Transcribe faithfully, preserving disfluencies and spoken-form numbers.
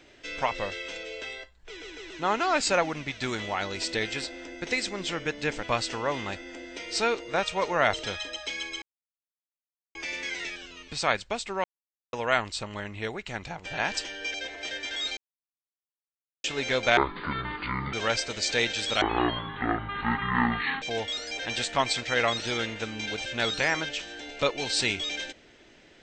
proper. Now I know I said I wouldn't be doing Wily stages, but these ones are a bit different, Buster only. So that's what we're after. Besides, Buster is still around somewhere in here, we can't have that. Actually go back to the rest of the stages that I for and just concentrate on doing them with no damage, but we'll see.